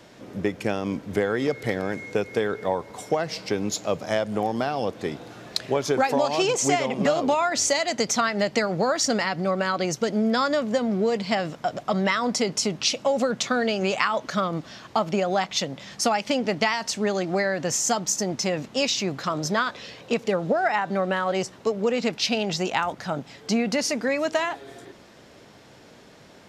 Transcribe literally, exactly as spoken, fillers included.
become very apparent that there are questions of abnormality. Was it right? Fraud? Well, he said, we Bill Barr said at the time that there were some abnormalities, but none of them would have uh, amounted to ch overturning the outcome of the election. So I think that that's really where the substantive issue comes, not if there were abnormalities, but would it have changed the outcome? Do you disagree with that?